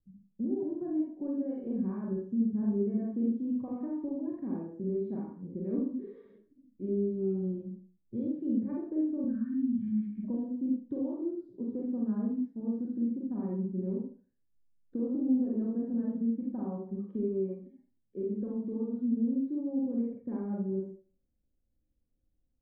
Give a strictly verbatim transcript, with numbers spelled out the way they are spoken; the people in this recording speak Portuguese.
Não, não fazer coisa errada, assim, sabe? Ele é daquele que coloca fogo na casa, se deixar, entendeu? E, enfim, cada personagem é, é como se todos os personagens fossem os principais, entendeu? Todo mundo ali é o personagem principal, porque eles estão todos muito conectados,